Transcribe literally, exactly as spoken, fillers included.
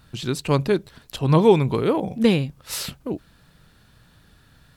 그래서 저한테 전화가 오는 거예요. 네.